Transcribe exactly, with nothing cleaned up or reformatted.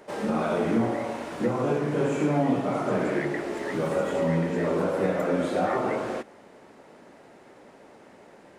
Dans la région, leur réputation partagée, leur façon de mener leurs affaires à l'U S A R